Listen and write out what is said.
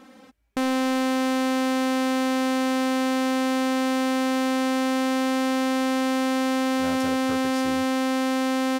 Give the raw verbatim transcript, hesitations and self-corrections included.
Now it's at a perfect C.